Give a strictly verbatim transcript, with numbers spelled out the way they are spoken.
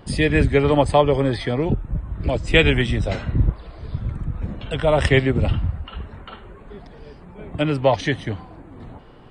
سيدز قدروا ما صابوا خلنا يشيروا ما تيادر بيجيتها أكره خير برا أنا زباخشيتيو